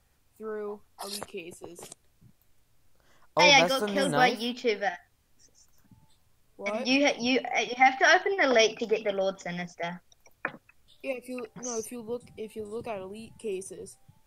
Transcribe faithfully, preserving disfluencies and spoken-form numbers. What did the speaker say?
through elite cases. Oh, hey, I got killed by a YouTuber. What? You you you have to open elite to get the Lord Sinister. Yeah, if you no, if you look if you look at elite cases,